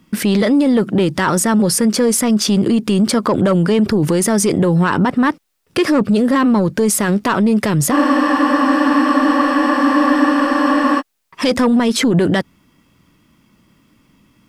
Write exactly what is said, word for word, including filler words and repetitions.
phí lẫn nhân lực để tạo ra một sân chơi xanh chín uy tín cho cộng đồng game thủ với giao diện đồ họa bắt mắt, kết hợp những gam màu tươi sáng tạo nên cảm giác. Hệ thống máy chủ được đặt